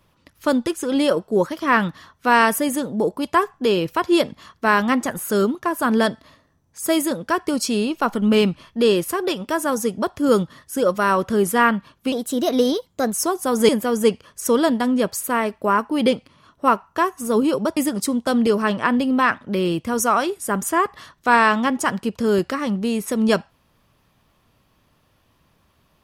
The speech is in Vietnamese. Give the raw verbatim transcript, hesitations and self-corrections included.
phân tích dữ liệu của khách hàng và xây dựng bộ quy tắc để phát hiện và ngăn chặn sớm các gian lận, xây dựng các tiêu chí và phần mềm để xác định các giao dịch bất thường dựa vào thời gian, vị trí địa lý, tần suất giao dịch, giao dịch, số lần đăng nhập sai quá quy định, hoặc các dấu hiệu bất xây dựng trung tâm điều hành an ninh mạng để theo dõi, giám sát và ngăn chặn kịp thời các hành vi xâm nhập.